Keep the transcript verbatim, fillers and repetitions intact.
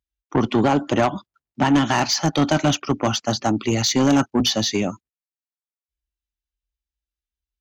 Portugal, però, va negar-se a totes les propostes d'ampliació de la concessió.